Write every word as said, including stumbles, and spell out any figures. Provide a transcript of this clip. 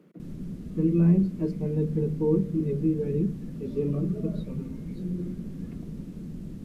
Philbines has conducted a poll in every riding every month for several months.